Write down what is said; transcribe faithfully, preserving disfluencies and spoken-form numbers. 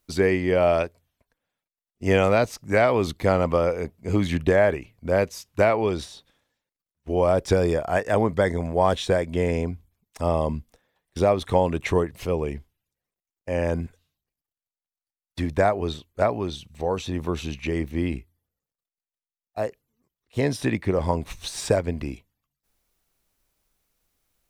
a, uh, you know, that's that was kind of a who's your daddy. That's that was, boy, I tell you, I, I went back and watched that game because um, I was calling Detroit, Philly, and dude, that was that was varsity versus J V. I Kansas City could have hung seventy.